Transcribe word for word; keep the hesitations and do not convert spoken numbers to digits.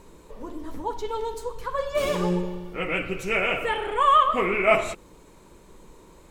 Ora la voce non un suo cavaliero. E ben che c'è? Verrà. Lascia.